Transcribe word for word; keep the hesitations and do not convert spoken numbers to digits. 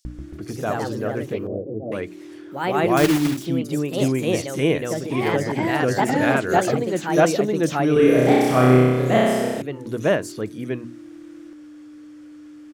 Because that, that was another thing. Like, why, why, why do we keep doing, doing this dance? You know, because it doesn't matter. That's something that's, that's, something that's really tied to events. Like, even